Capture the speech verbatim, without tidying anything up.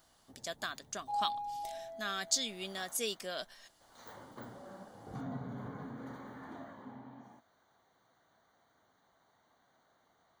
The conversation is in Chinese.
比较大的状况。那至于呢这个